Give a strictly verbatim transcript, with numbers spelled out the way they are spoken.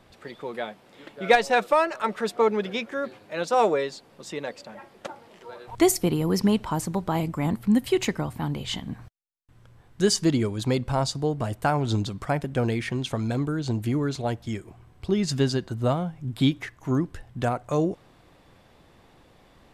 He's a pretty cool guy. You guys have fun. I'm Chris Bowden with the Geek Group, and as always, we'll see you next time. This video was made possible by a grant from the Future Girl Foundation. This video was made possible by thousands of private donations from members and viewers like you. Please visit the geek group dot org.